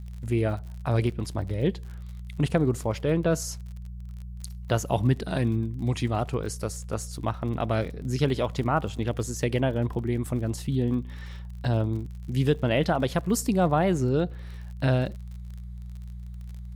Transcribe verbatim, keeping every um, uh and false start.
wer, aber gebt uns mal Geld. Und ich kann mir gut vorstellen, dass das auch mit ein Motivator ist, das, das zu machen, aber sicherlich auch thematisch. Und ich glaube, das ist ja generell ein Problem von ganz vielen. Ähm, wie wird man älter? Aber ich habe lustigerweise äh,